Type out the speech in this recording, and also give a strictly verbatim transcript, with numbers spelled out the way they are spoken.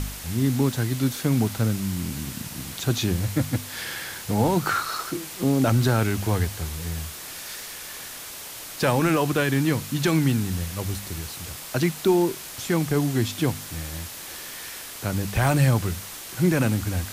이 뭐 자기도 수영 못하는 처지에 어, 그, 어, 남자를 구하겠다고. 예. 자, 오늘 러브다이리는요 이정민님의 러브스토리였습니다. 아직도 수영 배우고 계시죠? 네. 다음에 대한해협을 횡단하는 그날.